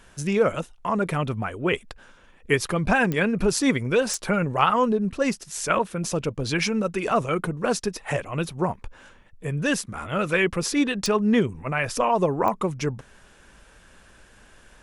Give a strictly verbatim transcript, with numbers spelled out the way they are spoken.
the earth on account of my weight. Its companion, perceiving this, turned round and placed itself in such a position that the other could rest its head on its rump. In this manner they proceeded till noon, when I saw the rock of Gibraltar